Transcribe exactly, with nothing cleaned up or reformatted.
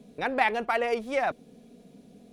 งั้นแบ่งกันไปเลยไอ้เหี้ย